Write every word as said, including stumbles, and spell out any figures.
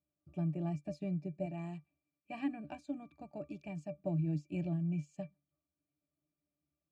skotlantilaista syntyperää ja hän on asunut koko ikänsä Pohjois-Irlannissa.